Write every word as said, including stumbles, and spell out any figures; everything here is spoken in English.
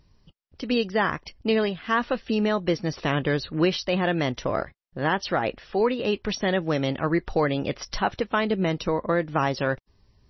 To be exact, nearly half of female business founders wish they had a mentor. That's right, forty-eight percent of women are reporting it's tough to find a mentor or advisor,